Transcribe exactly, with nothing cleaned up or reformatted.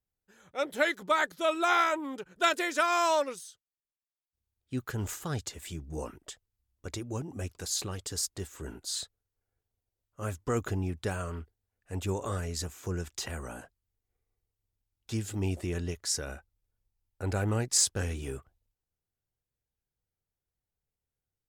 and take back the land that is ours! You can fight if you want, but it won't make the slightest difference. I've broken you down, and your eyes are full of terror. Give me the elixir, and I might spare you.